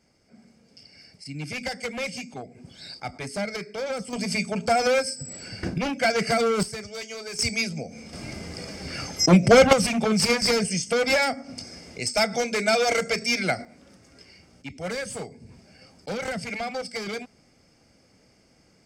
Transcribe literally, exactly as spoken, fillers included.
Significa que México, a pesar de todas sus dificultades, nunca ha dejado de ser dueño de sí mismo. Un pueblo sin conciencia de su historia está condenado a repetirla. Y por eso, hoy reafirmamos que debemos